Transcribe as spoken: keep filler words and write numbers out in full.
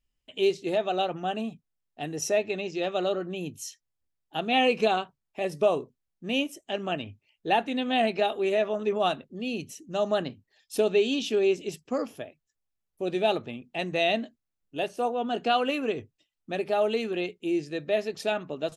is you have a lot of money, and the second is you have a lot of needs. America has both, needs and money. Latin America, we have only one, needs, no money. So the issue is, is perfect for developing. And then let's talk about Mercado Libre. Mercado Libre is the best example. That's